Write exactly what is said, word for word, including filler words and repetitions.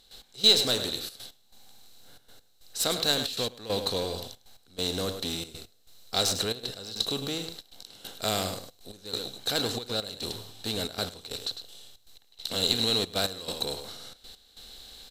Here's my belief. Sometimes shop local may not be as great as it could be. Uh, with the kind of work that I do, being an advocate, uh, even when we buy local,